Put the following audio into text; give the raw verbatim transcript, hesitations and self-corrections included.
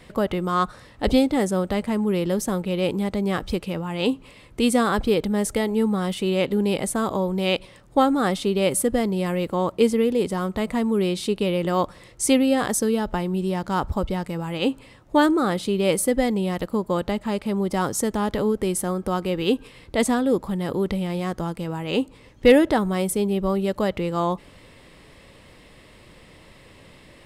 ကွက်တွေမှာအပြင်းထန်ဆုံးတိုက်ခိုက်မှုတွေလှုပ်ဆောင်ခဲ့တဲ့ညတညဖြစ်ခဲ့ပါတယ်။ဒီကြောင့်အဖြစ်ဒမတ်စကတ်မြို့မှာရှိတဲ့လူနေအဆောက်အအုံနဲ့ဟွာမှာရှိတဲ့စစ်ဘက်နေရာတွေကိုအစ္စရေးလေကြောင်းတိုက်ခိုက်မှုတွေရှိခဲ့တယ်လို့ဆီးရီးယားအစိုးရပိုင်မီဒီယာကဖော်ပြခဲ့ပါတယ်။ဟွာမှာရှိတဲ့စစ်ဘက်နေရာတစ်ခုကိုတိုက်ခိုက်ခဲ့မှုကြောင့်စစ်သားတအုပ်သေဆုံးသွားခဲ့ပြီးတခြားလူခုနှစ်ဦးဒဏ်ရာရသွားခဲ့ပါတယ်။ဘေရွတ်တောင်ပိုင်းစင်ကြီးပုံရက်ကွက်တွေကို